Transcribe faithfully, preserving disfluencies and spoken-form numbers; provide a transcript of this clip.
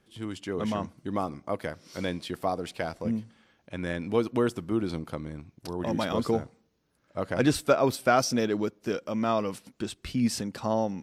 Who was Jewish? My mom. Your mom. Okay. And then your father's Catholic. Mm. And then where's the Buddhism come in? Where were you? Oh, my uncle. That? Okay. I just I was fascinated with the amount of just peace and calm